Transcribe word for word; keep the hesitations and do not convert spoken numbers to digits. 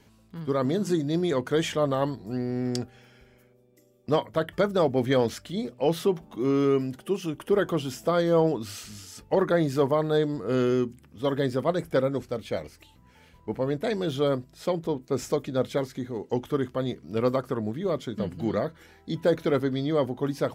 hmm. która między innymi określa nam mm, no, tak pewne obowiązki osób, y, którzy, które korzystają z, organizowanym, y, zorganizowanych terenów narciarskich. Bo pamiętajmy, że są to te stoki narciarskie, o, o których pani redaktor mówiła, czyli tam w górach, i te, które wymieniła w okolicach